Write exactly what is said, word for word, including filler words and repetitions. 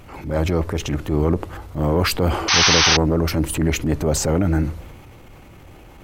бай жоопкерчиликтүү болуп, ошто отура турган болуп ошентип сүйлөшүп нетип атса гана анан